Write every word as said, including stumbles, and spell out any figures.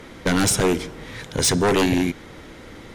nastavi da se bori